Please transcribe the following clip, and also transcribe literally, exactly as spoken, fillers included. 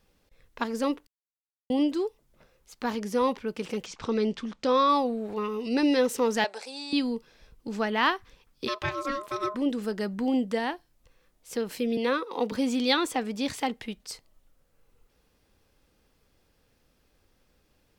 Par exemple, mundo, c'est par exemple quelqu'un qui se promène tout le temps, ou un, même un sans-abri, ou, ou voilà. Et par exemple, vagabundo ou vagabunda, c'est au féminin. En brésilien, ça veut dire sale pute.